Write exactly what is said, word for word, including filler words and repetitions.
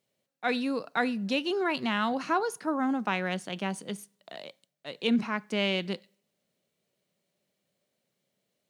Are you are you gigging right now? How is coronavirus, I guess, is uh, impacted